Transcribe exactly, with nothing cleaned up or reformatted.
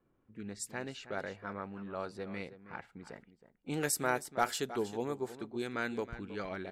دونستنش برای هممون لازمه حرف میزنیم. این قسمت بخش دوم گفتگوی من با پوریا عالمی.